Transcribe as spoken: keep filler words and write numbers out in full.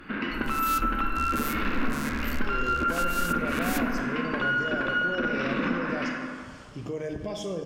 Y con el paso del